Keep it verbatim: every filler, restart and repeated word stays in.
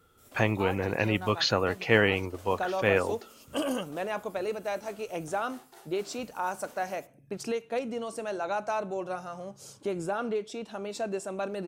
Penguin and any bookseller carrying the book failed. मैंने आपको पहले ही बताया था कि एग्जाम डेट शीट आ सकता है. पिछले कई दिनों से मैं लगातार बोल रहा हूं कि एग्जाम डेट शीट हमेशा दिसंबर में